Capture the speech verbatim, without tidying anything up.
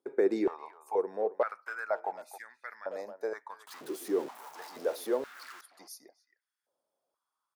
este período formó parte de la Comisión Permanente de Constitución, Legislación y Justicia.